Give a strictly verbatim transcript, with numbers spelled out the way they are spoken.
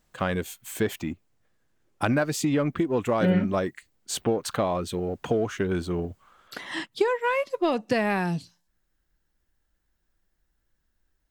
kind of fifty. I never see young people driving mm. like sports cars or Porsches or... You're right about that.